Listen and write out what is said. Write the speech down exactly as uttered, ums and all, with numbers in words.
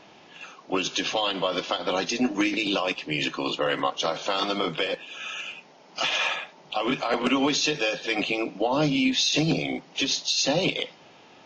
was defined by the fact that I didn't really like musicals very much. I found them a bit... I would, I would always sit there thinking, why are you singing? Just say it.